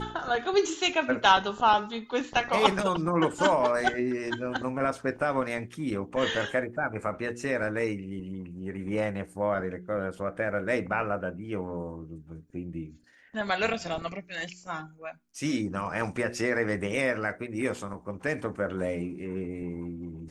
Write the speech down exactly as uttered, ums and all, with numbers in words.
Ma come ci sei capitato, Fabio, in questa E cosa? non, non lo so, eh, non, non me l'aspettavo neanch'io. Poi, per carità, mi fa piacere, a lei gli, gli- gli riviene fuori le cose della sua terra. Lei balla da Dio, quindi No, ma loro ce l'hanno proprio nel sangue. sì, no, è un piacere vederla, quindi io sono contento per lei.